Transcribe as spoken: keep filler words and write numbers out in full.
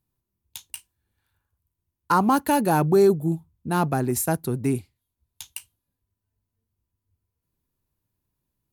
Amaka ga-agba egwu n'abalị Satọde.